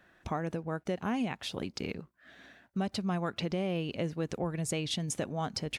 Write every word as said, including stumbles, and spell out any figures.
part of the work that I actually do. Much of my work today is with organizations that want to